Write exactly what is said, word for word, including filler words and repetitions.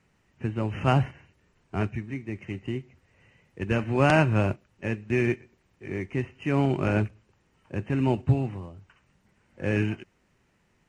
faisant face à un public de critiques, et d'avoir euh, des euh, questions euh, tellement pauvres, euh,